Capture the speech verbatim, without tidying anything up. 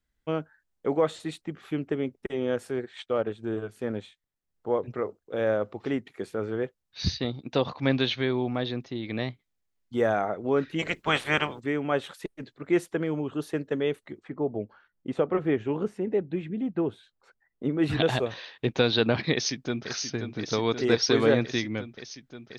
Eu gosto deste tipo de filme também que tem essas histórias de cenas po- pro- eh, apocalípticas, estás a ver? Sim, então recomendas ver o mais antigo, né? Yeah, o antigo e depois ver, o- ver o mais recente, porque esse também, o recente também fic- ficou bom. E só para ver, o recente é de dois mil e doze. Imagina só. Então já não é assim tanto recente, então o outro É, deve ser pois bem é. antigo mesmo.